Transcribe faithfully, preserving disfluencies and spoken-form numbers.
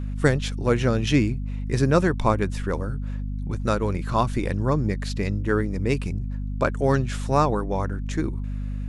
French La Jongie is another potted thriller, with not only coffee and rum mixed in during the making, but orange flower water too.